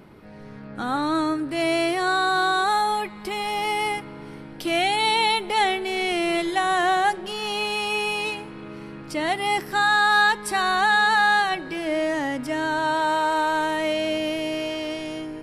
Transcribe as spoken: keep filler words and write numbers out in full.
आंदिया उठे खेडन लगी चरखा छाड़